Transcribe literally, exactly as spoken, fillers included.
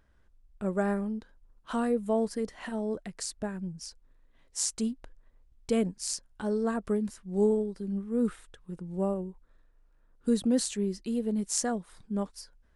Around, high-vaulted hell expands, steep, dense, a labyrinth walled and roofed with woe, whose mysteries even itself not